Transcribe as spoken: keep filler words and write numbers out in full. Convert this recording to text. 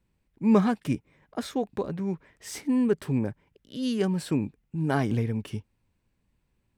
ꯃꯍꯥꯛꯀꯤ ꯑꯁꯣꯛꯄ ꯑꯗꯨ ꯁꯤꯟꯕ ꯊꯨꯡꯅ ꯏ ꯑꯃꯁꯨꯡ ꯅꯥꯏ ꯂꯩꯔꯝꯈꯤ꯫